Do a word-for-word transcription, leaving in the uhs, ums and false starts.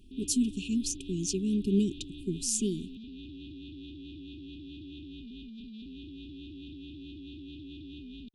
What sort of a house it was, Joanne could not, of course, see.